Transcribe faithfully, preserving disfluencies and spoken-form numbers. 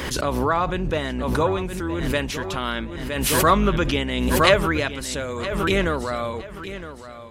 of Rob and Ben of going through Adventure Time from the beginning, every episode, in a row.